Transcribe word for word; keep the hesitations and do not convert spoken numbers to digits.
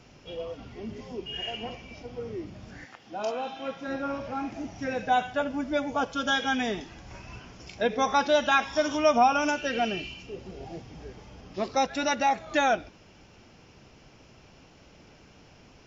Doctor বুঝবে পোকাচ্চোদা এখানে, এই পোকাচ্চোদা ডাক্তার গুলো ভালো না তো এখানে, পোকাচ্চোদা ডাক্তার।